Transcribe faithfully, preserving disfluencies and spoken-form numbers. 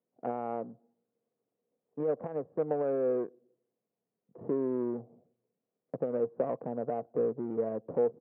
Um, you know, kind of similar to, I think I saw kind of after the uh, Tulsa